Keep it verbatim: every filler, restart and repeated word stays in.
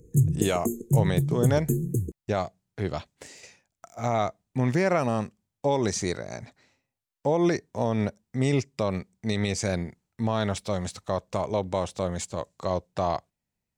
ja omituinen ja hyvä. Ää, mun vieraana on Olli Sirén. Olli on Milton-nimisen mainostoimisto kautta lobbaustoimisto kautta